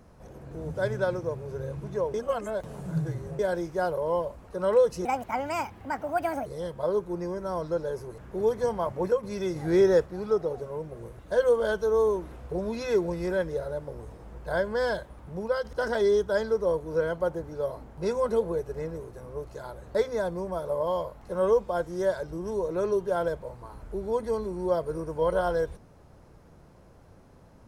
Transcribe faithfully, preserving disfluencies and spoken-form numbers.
တိုင်းဒေသလို့တော့ကိုယ်ဆိုတယ်အခုကြောက်အင်းတော့နဲ့နေရာကြီးကြတော့ကျွန်တော်တို့အချိန်ဒါပေမဲ့ဥပမာကိုကိုကျောင်းဆိုရင်ဘာလို့ကိုနေဝင်းသားကိုလွတ်လဲဆိုရင်ကိုကိုကျောင်းမှာဗိုလ်ချုပ်ကြီးတွေရွေးတယ်ပြုလို့တော့ကျွန်တော်တို့မဝင်အဲ့လိုပဲသူတို့ဘုံမူကြီးတွေဝင်ရတဲ့နေရာလည်းမဝင်ဒါပေမဲ့မူလတက်ခရေးတိုင်းလို့တော့ကိုယ်ဆိုရင်ပတ်သက်ပြီးတော့မိကုန်းထုတ်ဖွယ်သတင်းတွေကိုကျွန်တော်တို့ကြားတယ်အဲ့ဒီနေရာမျိုးမှာတော့ကျွန်တော်တို့ပါတီရဲ့အလူလူကိုအလုပ်လုပ်ပြတဲ့ပုံမှာကိုကိုကျောင်းလူလူကဘယ်လိုသဘောထားလဲ